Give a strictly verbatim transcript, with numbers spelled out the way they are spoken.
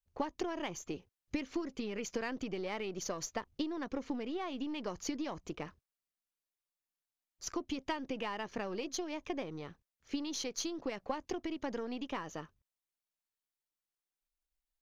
Quattro arresti per furti in ristoranti delle aree di sosta, in una profumeria ed in negozio di ottica. Scoppiettante gara fra Oleggio e Accademia. Finisce cinque a quattro per i padroni di casa.